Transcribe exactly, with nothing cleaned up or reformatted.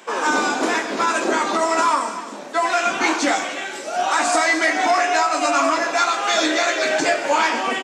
Back body drop going on. Don't let them beat you. I saw you make forty dollars on a hundred dollar bill. You got a good tip, boy.